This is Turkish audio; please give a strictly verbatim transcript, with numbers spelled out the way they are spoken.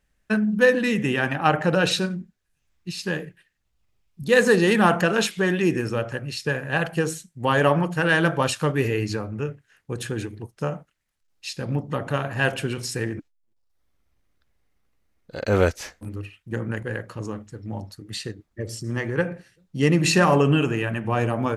Belliydi yani arkadaşın işte gezeceğin arkadaş belliydi zaten. İşte herkes bayramlık hele hele başka bir heyecandı o çocuklukta. İşte mutlaka her çocuk sevinir. Evet. Gömlek veya kazaktır, montu bir şey mevsimine göre yeni bir şey alınırdı yani bayrama